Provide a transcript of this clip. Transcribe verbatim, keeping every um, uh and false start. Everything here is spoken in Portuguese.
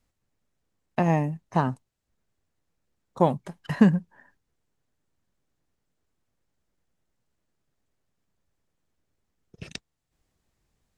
É, tá, conta.